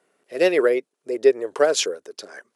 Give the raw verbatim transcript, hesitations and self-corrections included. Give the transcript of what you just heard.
At any rate, they didn't impress her at the time.